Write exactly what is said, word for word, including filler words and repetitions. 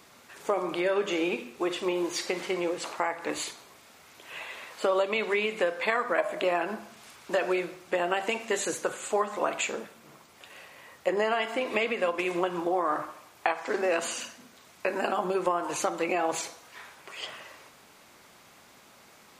from Gyoji, which means continuous practice. So let me read the paragraph again that we've been, I think this is the fourth lecture. And then I think maybe there'll be one more after this, and then I'll move on to something else.